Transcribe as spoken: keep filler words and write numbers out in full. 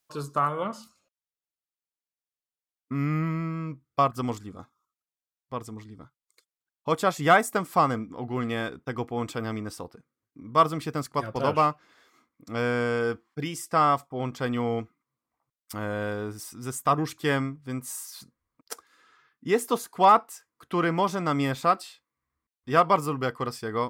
to jest Dallas? Mm, bardzo możliwe. Bardzo możliwe. Chociaż ja jestem fanem ogólnie tego połączenia Minnesoty. Bardzo mi się ten skład ja podoba. E, Priesta w połączeniu e, z, ze Staruszkiem, więc jest to skład, który może namieszać. Ja bardzo lubię Akurasiego.